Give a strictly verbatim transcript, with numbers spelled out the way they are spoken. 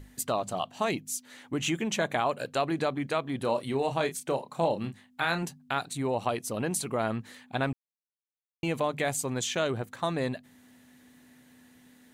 Startup Heights, which you can check out at w w w dot your heights dot com and at Your Heights on Instagram. And I'm many of our guests on this show have come in